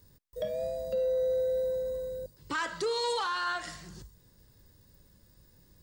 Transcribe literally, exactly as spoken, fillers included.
פתוח!